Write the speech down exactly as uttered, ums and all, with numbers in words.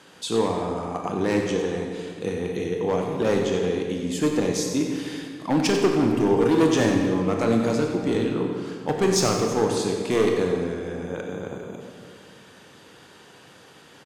a, a leggere eh, o a rileggere i suoi testi. A un certo punto, rileggendo Natale in casa Cupiello, ho pensato forse che eh,